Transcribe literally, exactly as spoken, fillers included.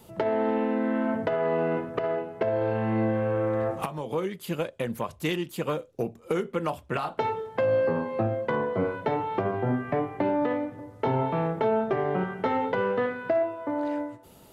Am Rölkere en vertelkere op opener blad.